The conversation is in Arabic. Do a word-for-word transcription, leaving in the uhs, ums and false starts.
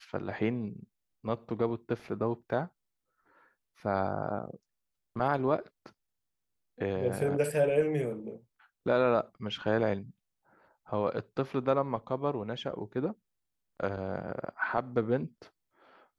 فلاحين نطوا جابوا الطفل ده وبتاع. فمع الوقت ده الفيلم آه، ده خيال علمي ولا؟ لا لا لا مش خيال علمي. هو الطفل ده لما كبر ونشأ وكده آه، حب بنت،